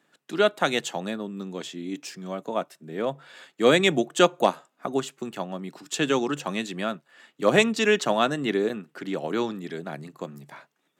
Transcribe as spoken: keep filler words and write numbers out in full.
뚜렷하게 정해놓는 것이 중요할 것 같은데요. 여행의 목적과 하고 싶은 경험이 구체적으로 정해지면 여행지를 정하는 일은 그리 어려운 일은 아닐 겁니다.